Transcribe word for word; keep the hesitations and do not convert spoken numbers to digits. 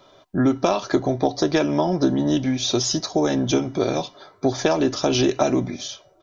Le parc comporte également des minibus Citroën Jumper pour faire les trajets Allobus.